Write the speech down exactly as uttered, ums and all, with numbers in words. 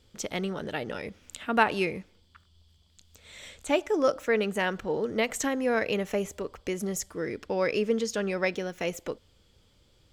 to anyone that I know. How about you? Take a look for an example next time you're in a Facebook business group or even just on your regular Facebook.